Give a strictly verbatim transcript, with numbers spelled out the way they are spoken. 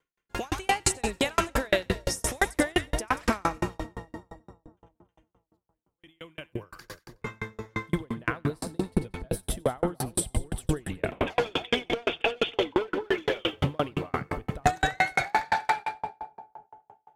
Want the edge? Then get on the grid. sports grid dot com. Radio Network. You are now listening to the best two hours in sports radio. Moneyline with Don.